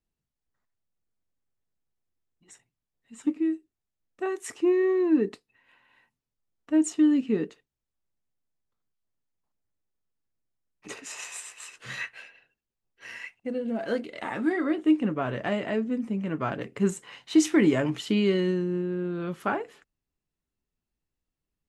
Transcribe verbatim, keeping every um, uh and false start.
He's like, he's like, that's cute. That's really cute. You know, like I, we're we're thinking about it. I I've been thinking about it because she's pretty young. She is five.